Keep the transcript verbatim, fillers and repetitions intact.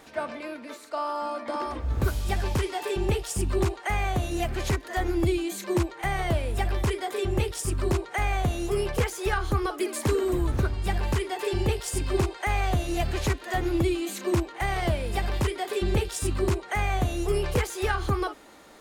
Da blir du skada. Jeg kan fly deg til Mexico, ey. Jeg kan kjøpe deg noen nye sko, ey. Jeg kan fly deg til Mexico, ey. Unge Kresse, ja, han har blitt stor. Jeg kan fly deg til Mexico, ey. Jeg kan kjøpe deg noen nye sko, ey. Jeg kan fly deg til Mexico, ey. Unge Kresse, ja, han har